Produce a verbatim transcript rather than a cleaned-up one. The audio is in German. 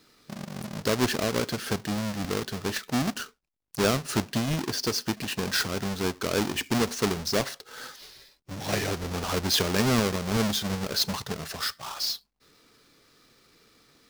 da wo ich arbeite, verdienen die Leute recht gut. Ja, für die ist das wirklich eine Entscheidung sehr geil. Ich bin noch voll im Saft. Oh ja, wenn man ein halbes Jahr länger oder noch ein bisschen länger, es macht mir einfach Spaß.